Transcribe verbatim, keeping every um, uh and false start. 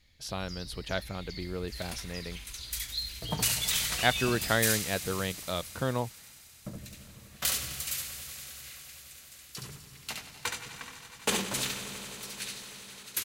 assignments, which I found to be really fascinating. After retiring at the rank of colonel,